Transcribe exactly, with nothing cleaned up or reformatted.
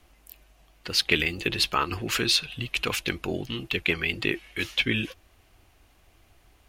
Das Gelände des Bahnhofes liegt auf dem Boden der Gemeinde Oetwil.